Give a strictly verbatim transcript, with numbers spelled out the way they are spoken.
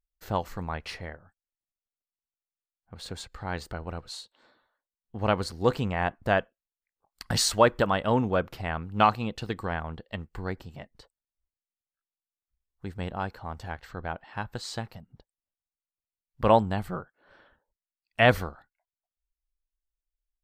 fell from my chair. I was so surprised by what I was what I was looking at that I swiped at my own webcam, knocking it to the ground and breaking it. We've made eye contact for about half a second, but I'll never, ever